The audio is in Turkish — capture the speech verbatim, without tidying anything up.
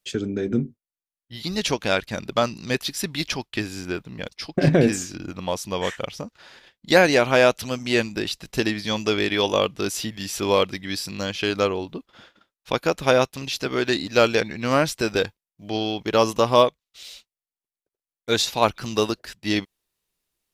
yaşlarındaydın. Yine çok erkendi. Ben Matrix'i birçok kez izledim yani. Çok kez Evet. izledim aslında bakarsan. Yer yer hayatımın bir yerinde işte televizyonda veriyorlardı, C D'si vardı gibisinden şeyler oldu. Fakat hayatımın işte böyle ilerleyen üniversitede bu biraz daha öz farkındalık diye